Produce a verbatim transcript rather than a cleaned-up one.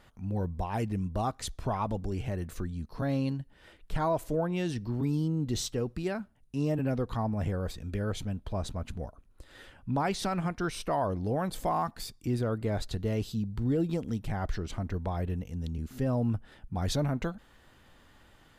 More Biden bucks probably headed for Ukraine. California's green dystopia, and another Kamala Harris embarrassment, plus much more. My Son Hunter star Lawrence Fox is our guest today. He brilliantly captures Hunter Biden in the new film, My Son Hunter.